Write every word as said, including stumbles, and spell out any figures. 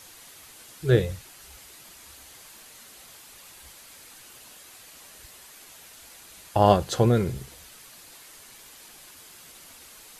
네. 아, 저는